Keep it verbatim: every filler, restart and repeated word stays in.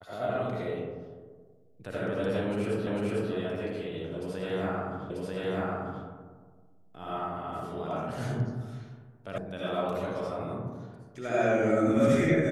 Ah, ok. De repente hay muchos, hay muchos estudiantes que les gusta ir a, les gusta ir a, a, a fumar para entender la otra cosa, ¿no? Claro, no, no,